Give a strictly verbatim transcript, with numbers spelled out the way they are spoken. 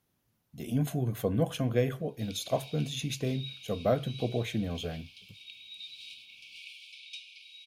De invoering van nog zo'n regel in het strafpuntensysteem zou buitenproportioneel zijn.